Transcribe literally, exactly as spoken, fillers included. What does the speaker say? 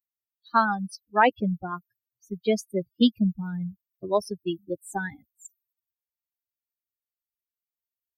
Hans Reichenbach suggested he combine philosophy with science.